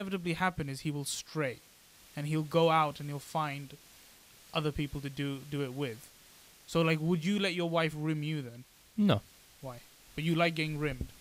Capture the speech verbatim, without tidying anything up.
inevitably happen is he will stray, and he'll go out and he'll find other people to do do it with. So, like, would you let your wife rim you then? No. Why? But you like getting rimmed?